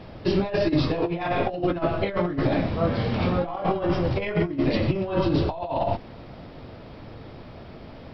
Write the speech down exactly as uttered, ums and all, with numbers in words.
this message that we have to open up everything. God wants everything. He wants us all.